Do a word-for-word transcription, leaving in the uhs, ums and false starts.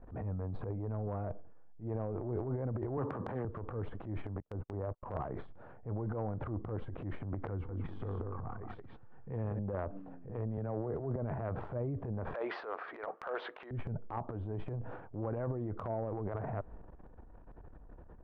him and say, you know what? You know, we're going to be, we're prepared for persecution because we have Christ, and we're going through persecution because we serve Christ. And, uh, and you know, we're, we're going to have faith in the face of, you know, persecution, opposition, whatever you call it, we're going to have